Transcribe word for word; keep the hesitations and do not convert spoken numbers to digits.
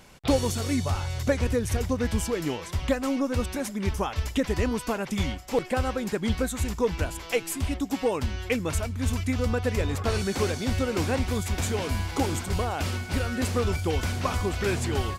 Todos arriba, pégate el salto de tus sueños. Gana uno de los tres mini truck que tenemos para ti. Por cada veinte mil pesos en compras, exige tu cupón. El más amplio surtido en materiales para el mejoramiento del hogar y construcción. Construmar, grandes productos, bajos precios.